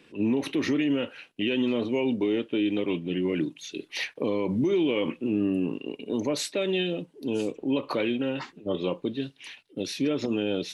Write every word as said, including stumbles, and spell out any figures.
Но в то же время я не назвал бы это и народной революцией. Было восстание локальное на Западе, связанное с